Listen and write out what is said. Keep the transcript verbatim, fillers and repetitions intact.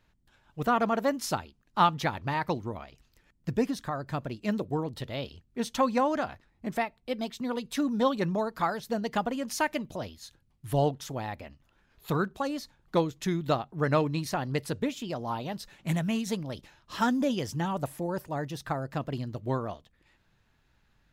With Automotive Insight, I'm John McElroy. The biggest car company in the world today is Toyota. In fact, it makes nearly two million more cars than the company in second place, Volkswagen. Third place goes to the Renault-Nissan-Mitsubishi alliance, and amazingly, Hyundai is now the fourth largest car company in the world.